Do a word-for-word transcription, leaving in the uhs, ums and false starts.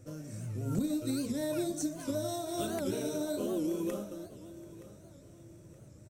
We'll be having some fun.